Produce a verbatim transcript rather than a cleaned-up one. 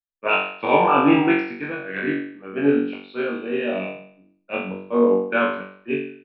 ف فهُم عاملين mix كده غريب ما بين الشخصية اللي هي بتاعة بلطجة وبتاع ومش عارف إيه،